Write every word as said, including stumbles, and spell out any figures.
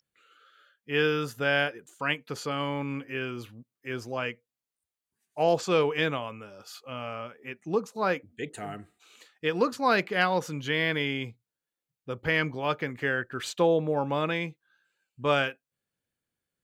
is that Frank Tassone is is like also in on this. Uh, it looks like big time. It looks like Allison Janney, the Pam Gluckin character, stole more money, but